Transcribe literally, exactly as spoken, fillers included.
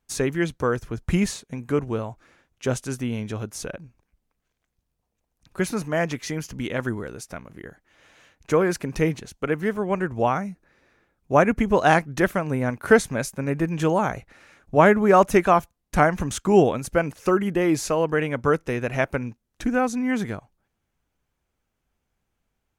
Savior's birth with peace and goodwill, just as the angel had said. Christmas magic seems to be everywhere this time of year. Joy is contagious, but have you ever wondered why? Why do people act differently on Christmas than they did in July? Why do we all take off time from school and spend thirty days celebrating a birthday that happened two thousand years ago?